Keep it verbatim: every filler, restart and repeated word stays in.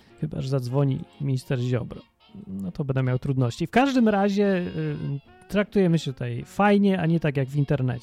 Chyba że zadzwoni minister Ziobro. No to będę miał trudności. W każdym razie y, traktujemy się tutaj fajnie, a nie tak jak w internecie.